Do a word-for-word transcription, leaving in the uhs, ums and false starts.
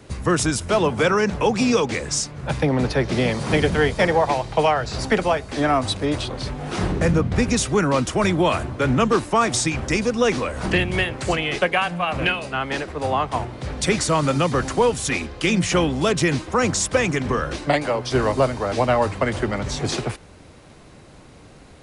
versus fellow veteran Ogie Ogus. I think I'm going to take the game. Negative three. Andy Warhol. Polaris. Speed of light. You know, I'm speechless. And the biggest winner on twenty-one, the number five seed David Legler. Thin Mint. twenty-eight. The Godfather. No. No, I'm in it for the long haul. Takes on the number twelve seed game show legend Frank Spangenberg. Mango. Zero. Leningrad. One hour, twenty-two minutes. It's